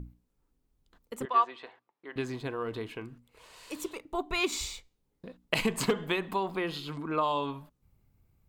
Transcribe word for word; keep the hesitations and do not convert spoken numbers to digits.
It's your a bop. Disney, your Disney Channel rotation. It's a bit boppish. It's a bit boppish, love.